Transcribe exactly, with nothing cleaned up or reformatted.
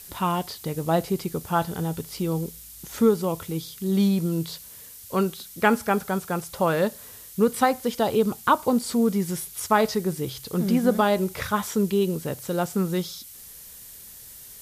Part, der gewalttätige Part in einer Beziehung, fürsorglich, liebend und ganz, ganz, ganz, ganz toll. Nur zeigt sich da eben ab und zu dieses zweite Gesicht. Und mhm. diese beiden krassen Gegensätze lassen sich